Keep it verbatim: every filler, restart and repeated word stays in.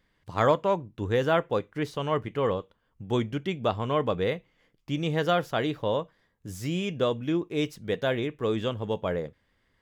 ভাৰতক দুহেজাৰ পঁয়ত্ৰিশ চনৰ ভিতৰত বৈদ্যুতিক বাহনৰ বাবে তিনি হাজাৰ চাৰিশ জি ডব্লিউ এইচ বেটাৰীৰ প্ৰয়োজন হ'ব পাৰে।